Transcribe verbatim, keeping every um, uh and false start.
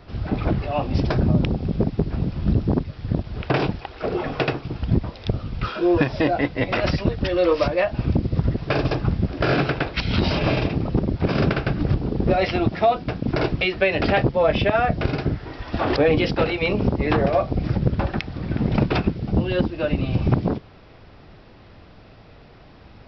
Ja, Mister Karl. Oh, it's a slippery little bugger. Guy's little cod, he's been attacked by a shark. We only just got him in, he's alright. What else we got in here?